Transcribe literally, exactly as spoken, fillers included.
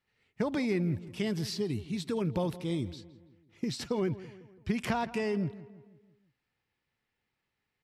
He'll be in Kansas City. He's doing both games. He's doing Peacock game